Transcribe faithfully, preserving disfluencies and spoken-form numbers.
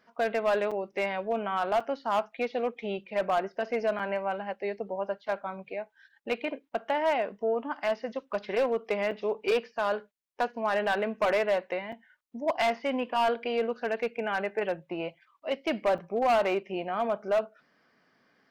करने वाले होते हैं, वो नाला तो साफ किए, चलो ठीक है, बारिश का सीजन आने वाला है तो ये तो बहुत अच्छा काम किया। लेकिन पता है वो ना ऐसे जो कचरे होते हैं जो एक साल तक हमारे नाले में पड़े रहते हैं, वो ऐसे निकाल के ये लोग सड़क के किनारे पे रख दिए, और इतनी बदबू आ रही थी ना, मतलब